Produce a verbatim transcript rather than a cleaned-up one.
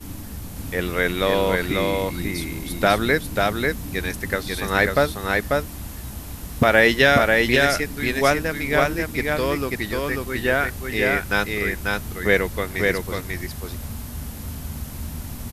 el reloj, el reloj y, y sus tablets, tablet, que en este caso, que en son, este iPad, caso son iPad. Para ella, para ella viene siendo viene igual, siendo de igual de amigable que todo lo que, que yo tengo ya, ya en Android, eh, Android, pero con, mi pero con mis dispositivos.